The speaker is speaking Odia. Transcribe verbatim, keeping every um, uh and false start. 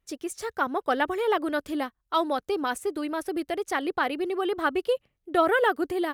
ଚିକିତ୍ସା କାମ କଲା ଭଳିଆ ଲାଗୁନଥିଲା, ଆଉ ମତେ ମାସେ ଦୁଇ ମାସ ଭିତରେ ଚାଲିପାରିବିନି ବୋଲି ଭାବିକି ଡର ଲାଗୁଥିଲା ।